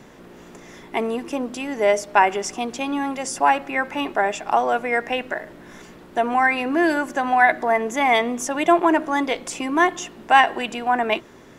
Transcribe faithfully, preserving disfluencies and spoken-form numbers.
And you can do this by just continuing to swipe your paintbrush all over your paper. The more you move, the more it blends in, so we don't want to blend it too much, but we do want to make